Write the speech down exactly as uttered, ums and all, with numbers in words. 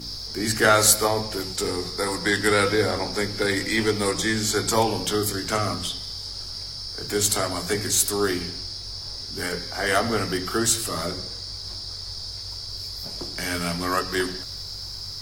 These guys thought that uh, that would be a good idea. I don't think they, even though Jesus had told them two or three times, at this time I think it's three, that, hey, I'm going to be crucified and I'm going to be